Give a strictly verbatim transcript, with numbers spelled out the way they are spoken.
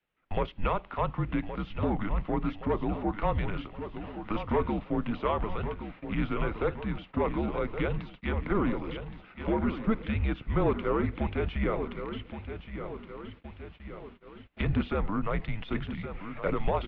must not contradict the slogan for the struggle for communism. The struggle for disarmament is an effective struggle against imperialism, for restricting its military potentialities. In December nineteen sixty, at a Moscow